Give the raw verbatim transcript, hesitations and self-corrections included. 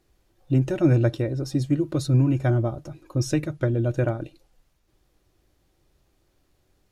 L'interno della chiesa si sviluppa su un'unica navata, con sei cappelle laterali.